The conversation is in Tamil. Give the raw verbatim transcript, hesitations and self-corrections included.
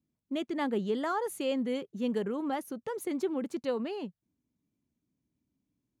நேத்து நாங்க எல்லாரும் சேர்ந்து எங்க ரூம சுத்தம் செஞ்சு முடிச்சிட்டோமே.